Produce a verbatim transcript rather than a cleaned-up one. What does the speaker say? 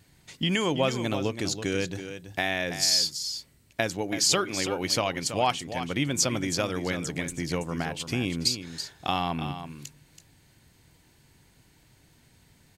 You knew it wasn't going to look as good as as what we certainly what we saw against Washington, but even some of these other wins against these overmatched teams. Um,